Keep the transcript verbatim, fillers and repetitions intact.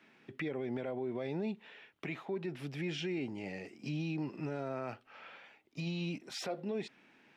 Первой мировой войны приходит в движение. И, и с одной стороны,